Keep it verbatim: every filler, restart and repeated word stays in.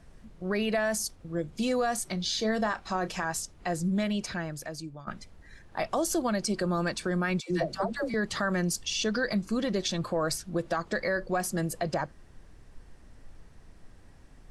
rate us, review us, and share that podcast as many times as you want. I also want to take a moment to remind you that Doctor Vera Tarman's Sugar and Food Addiction course with Doctor Eric Westman's Adapt